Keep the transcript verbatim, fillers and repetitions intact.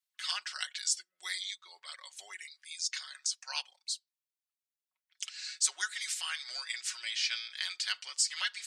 contract is the way you go about avoiding these kinds of problems. So where can you find more information and templates? You might be